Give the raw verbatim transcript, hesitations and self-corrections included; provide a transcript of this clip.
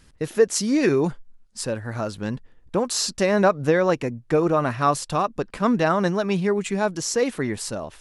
"If it's you," said her husband, "don't stand up there like a goat on a housetop, but come down and let me hear what you have to say for yourself."